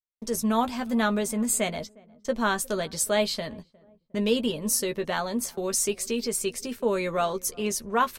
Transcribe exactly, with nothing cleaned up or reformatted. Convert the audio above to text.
does not have the numbers in the Senate to pass the legislation. The median super balance for sixty to sixty-four-year-olds is roughly